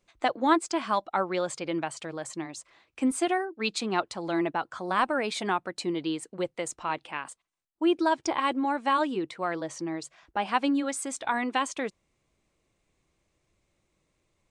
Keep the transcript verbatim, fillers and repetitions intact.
that wants to help our real estate investor listeners, consider reaching out to learn about collaboration opportunities with this podcast. We'd love to add more value to our listeners by having you assist our investors